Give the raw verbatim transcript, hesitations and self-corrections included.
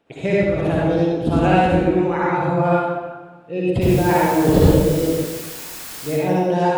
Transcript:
حفظا من صلاة الجمعة هو اتباع المسلمين، لأن